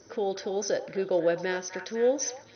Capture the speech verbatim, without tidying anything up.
cool tools at Google Webmaster Tools.